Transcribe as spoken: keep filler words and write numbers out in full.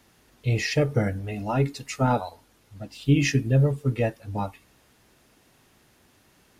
A shepherd may like to travel, but he should never forget a body.